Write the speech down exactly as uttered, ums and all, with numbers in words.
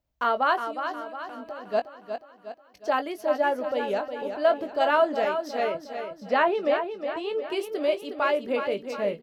आवास योजना अंतर्गत चालीस हजार रुपैया उपलब्ध कराओल जाइत छै, जाहि मे तीन किस्त मे ई पाइ भेटैत छै।